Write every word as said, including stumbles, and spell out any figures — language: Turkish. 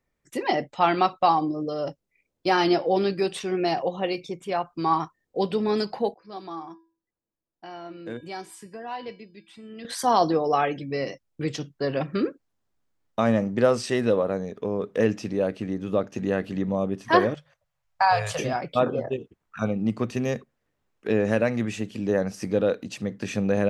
Değil mi? Parmak bağımlılığı. Yani onu götürme, o hareketi yapma, o dumanı koklama. Em, Evet. Yani sigarayla bir bütünlük sağlıyorlar gibi vücutları. Hı? Aynen, biraz şey de var, hani o el tiryakiliği, dudak tiryakiliği muhabbeti de Heh, var. E, çünkü ertiryakiliği. sadece hani nikotini e, herhangi bir şekilde, yani sigara içmek dışında